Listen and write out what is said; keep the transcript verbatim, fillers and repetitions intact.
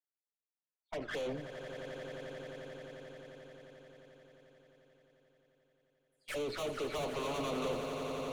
Ok. Exacto, exacto, lo van a hablar.